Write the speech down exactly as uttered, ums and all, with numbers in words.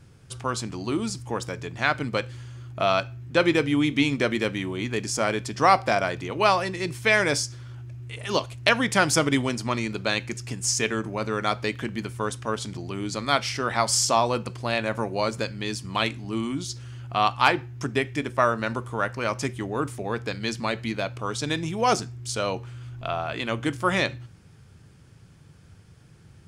person to lose. Of course, that didn't happen, but uh, W W E being W W E, they decided to drop that idea. Well, in, in fairness, look, every time somebody wins Money in the Bank, it's considered whether or not they could be the first person to lose. I'm not sure how solid the plan ever was that Miz might lose. Uh, I predicted, if I remember correctly, I'll take your word for it, that Miz might be that person, and he wasn't. So, uh, you know, good for him.